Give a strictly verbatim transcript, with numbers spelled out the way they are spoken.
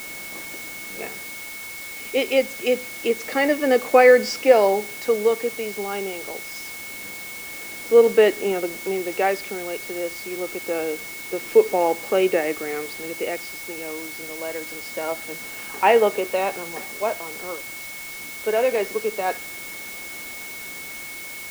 Yeah. It, it, it, it's kind of an acquired skill to look at these line angles. It's a little bit, you know, the, I mean, the guys can relate to this. You look at the, the football play diagrams, and they get the X's and the O's and the letters and stuff, and I look at that, and I'm like, what on earth? But other guys look at that